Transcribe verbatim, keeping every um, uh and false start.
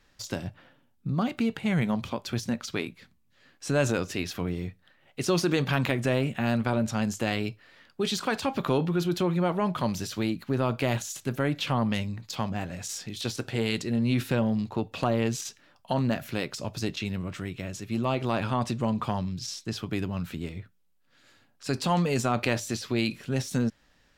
might be appearing on Plot Twist next week. So there's a little tease for you. It's also been Pancake Day and Valentine's Day, which is quite topical because we're talking about rom-coms this week with our guest, the very charming Tom Ellis, who's just appeared in a new film called Players on Netflix opposite Gina Rodriguez. If you like light-hearted rom-coms, this will be the one for you. So Tom is our guest this week. Listeners,